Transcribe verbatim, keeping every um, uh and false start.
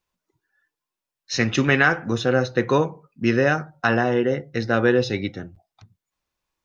Zentzumenak gozarazteko bidea, hala ere, ez da berez egiten.